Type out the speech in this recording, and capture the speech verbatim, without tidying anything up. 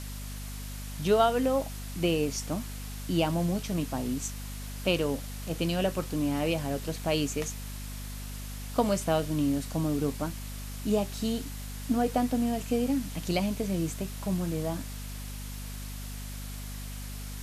Yo hablo de esto y amo mucho mi país, pero he tenido la oportunidad de viajar a otros países como Estados Unidos, como Europa, y aquí no hay tanto miedo al que dirán. Aquí la gente se viste como le da